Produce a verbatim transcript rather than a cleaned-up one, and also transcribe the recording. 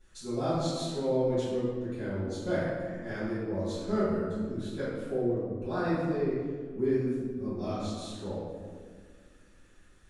to the last straw which broke the camel's back, and it was Herbert who stepped forward blithely with the last straw.